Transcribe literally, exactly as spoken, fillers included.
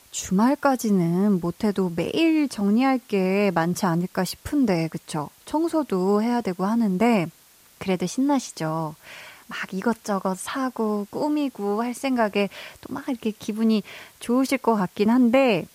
주말까지는 못해도 매일 정리할 게 많지 않을까 싶은데 그쵸? 청소도 해야 되고 하는데 그래도 신나시죠? 막 이것저것 사고 꾸미고 할 생각에 또 막 이렇게 기분이 좋으실 것 같긴 한데